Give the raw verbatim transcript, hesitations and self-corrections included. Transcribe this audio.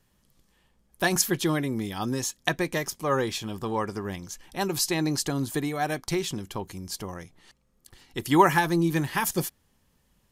Thanks for joining me on this epic exploration of The Lord of the Rings, and of Standing Stone's video adaptation of Tolkien's story. If you are having even half the